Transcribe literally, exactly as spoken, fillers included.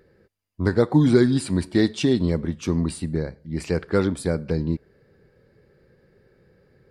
На какую зависимость и отчаяние обречем мы себя, если откажемся от дальнейшего?